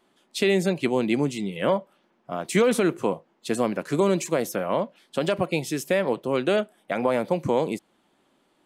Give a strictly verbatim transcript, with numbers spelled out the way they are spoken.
칠 인승 기본 리무진이에요. 아, 듀얼 솔프. 죄송합니다. 그거는 추가했어요. 전자 파킹 시스템, 오토홀드, 양방향 통풍.